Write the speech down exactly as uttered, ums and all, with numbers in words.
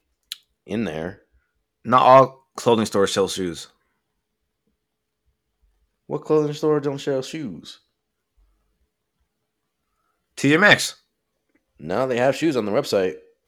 in there. Not all clothing stores sell shoes. What clothing store don't sell shoes? T J Maxx. No, they have shoes on the website.